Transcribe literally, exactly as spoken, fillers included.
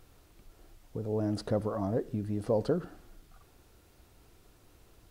with a lens cover on it, U V filter.